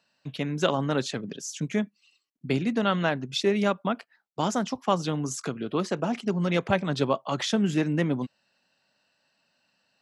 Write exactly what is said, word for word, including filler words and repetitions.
kendimize alanlar açabiliriz. Çünkü belli dönemlerde bir şeyleri yapmak bazen çok fazla canımızı sıkabiliyor. Dolayısıyla belki de bunları yaparken acaba akşam üzerinde mi bunu